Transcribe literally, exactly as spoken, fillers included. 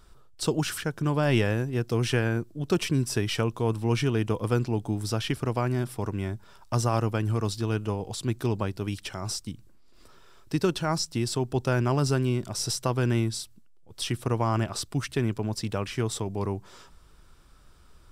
Co už však nové je, je to, že útočníci shellcode vložili do event logu v zašifrované formě a zároveň ho rozdělili do osmi kilobajtových částí. Tyto části jsou poté nalezeny a sestaveny, odšifrovány a spuštěny pomocí dalšího souboru